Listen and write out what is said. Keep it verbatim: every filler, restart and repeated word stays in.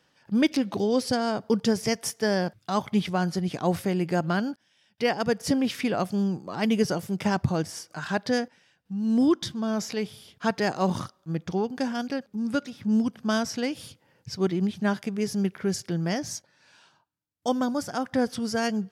mittelgroßer, untersetzter, auch nicht wahnsinnig auffälliger Mann, der aber ziemlich viel auf dem, einiges auf dem Kerbholz hatte. Mutmaßlich hat er auch mit Drogen gehandelt, wirklich mutmaßlich. Es wurde ihm nicht nachgewiesen mit Crystal Meth. Und man muss auch dazu sagen,